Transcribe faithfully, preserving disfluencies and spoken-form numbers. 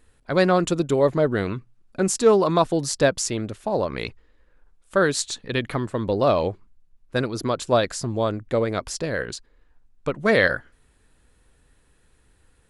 I went on to the door of my room, and still a muffled step seemed to follow me. First, it had come from below, then it was much like someone going upstairs. But where?